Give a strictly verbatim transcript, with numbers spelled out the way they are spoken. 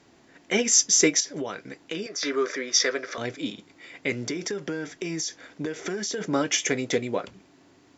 X six one eight zero three seven five E and date of birth is the first of March twenty twenty-one.